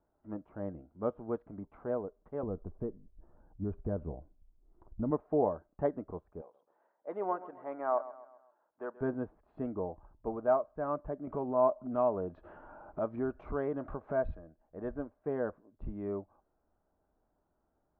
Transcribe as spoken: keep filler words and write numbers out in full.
training, most of which can be trail- tailored to fit your schedule. Number four, technical skills. Anyone can hang out their business shingle, but without sound technical lo- knowledge of your trade and profession, it isn't fair to you